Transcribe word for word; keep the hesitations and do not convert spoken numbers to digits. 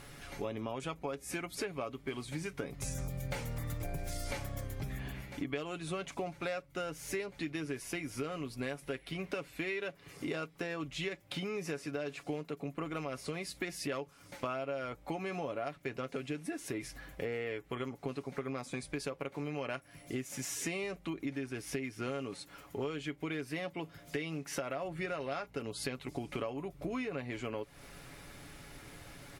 O animal já pode ser observado pelos visitantes. E Belo Horizonte completa cento e dezesseis anos nesta quinta-feira e até o dia quinze a cidade conta com programação especial para comemorar, perdão, até o dia dezesseis, é, programa, conta com programação especial para comemorar esses cento e dezesseis anos. Hoje, por exemplo, tem Sarau Vira-Lata no Centro Cultural Urucuia, na Regional